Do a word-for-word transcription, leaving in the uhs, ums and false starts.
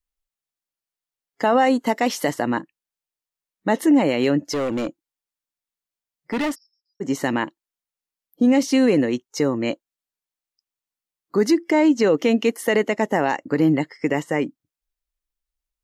河合隆久様、松ヶ谷四丁目。倉筋様、東上野一丁目。ごじゅっかい以上献血された方はご連絡ください。